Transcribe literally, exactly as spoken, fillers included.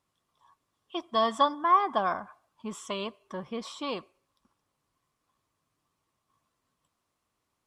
"It doesn't matter," he said to his sheep.